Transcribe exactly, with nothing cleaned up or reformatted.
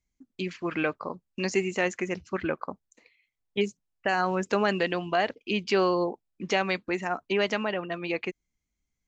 y Furloco. No sé si sabes qué es el Furloco. Y estábamos tomando en un bar y yo llamé, pues, a- iba a llamar a una amiga que